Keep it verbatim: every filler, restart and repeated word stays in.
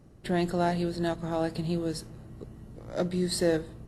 Drank a lot, he was an alcoholic, and he was abusive.